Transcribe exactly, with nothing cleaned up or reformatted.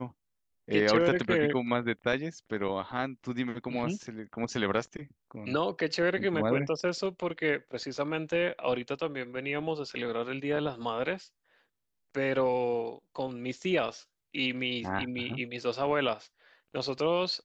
Qué Eh, ahorita chévere te que... platico más detalles, pero ajá, tú dime cómo, has Ujú. cele- cómo celebraste con, No, qué chévere con que tu me madre. cuentas eso porque precisamente ahorita también veníamos de celebrar el Día de las Madres, pero con mis tías y mis, y Ah, mi, ajá. y mis dos abuelas. Nosotros